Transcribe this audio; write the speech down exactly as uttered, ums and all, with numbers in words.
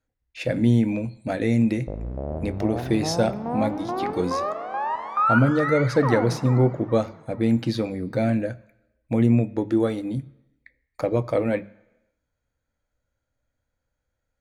Shamim Malende ne Pulofeesa Maggie Kigozi. Amannya g'abasajja abasinga okuba ab'enkizo mu Uganda mulimu Bobi Wine, Kabaka Ronald